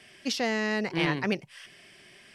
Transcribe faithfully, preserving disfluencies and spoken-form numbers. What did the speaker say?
and mm. I mean,